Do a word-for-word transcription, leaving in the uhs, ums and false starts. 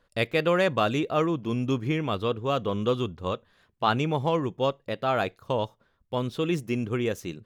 একেদৰে বালি আৰু দুণ্ডুভিৰ মাজত হোৱা দ্বন্দ্বযুদ্ধত পানী ম'হৰ ৰূপত এটা ৰাক্ষস পঞ্চল্লিশ দিন ধৰি আছিল৷